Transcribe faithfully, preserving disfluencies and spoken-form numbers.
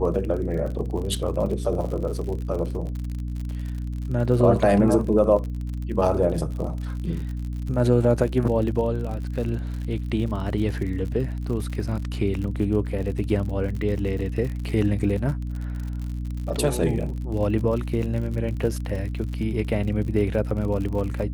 बहुत अच्छा लग गया तो कोशिश करता हूँ जितना ज़्यादा कर सकूँ उतना कर सकूँ। मैं तो और टाइमिंग से तो ज़्यादा कि बाहर जा नहीं सकता। मैं सोच रहा था कि वॉलीबॉल आजकल एक टीम आ रही है फील्ड पे तो उसके साथ खेल लूँ, क्योंकि वो कह रहे थे कि हम वॉलंटियर ले रहे थे खेलने के लिए ना। अच्छा तो सही है। वॉलीबॉल खेलने में मेरा इंटरेस्ट है क्योंकि एक एनीमे भी देख रहा था मैं वॉलीबॉल का,